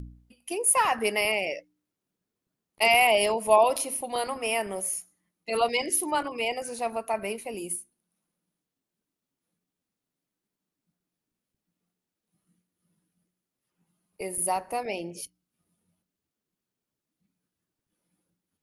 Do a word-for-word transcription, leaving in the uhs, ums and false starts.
Quem sabe, né? É, eu volte fumando menos. Pelo menos fumando menos eu já vou estar bem feliz. Exatamente.